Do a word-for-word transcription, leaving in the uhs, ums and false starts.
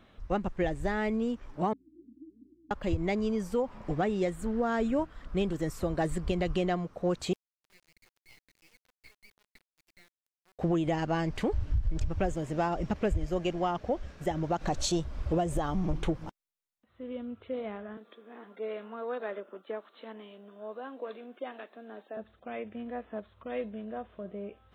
wampa plazani wampa yenanyinizo oba yaziwaayo nendoza ensonga zigenda genda mu kooti kubulira abantu nti empapula ziba empapula zizogerwako za mubaka ki oba za muntu siri mte abantu bange mwewe bale kujja ku channel eno obanga oli mpya nga tonna subscribinga subscribinga for the